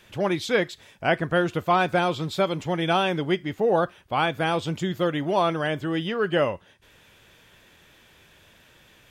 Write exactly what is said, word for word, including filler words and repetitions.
twenty-six. That compares to five thousand seven hundred twenty-nine the week before. five thousand two hundred thirty-one ran through a year ago.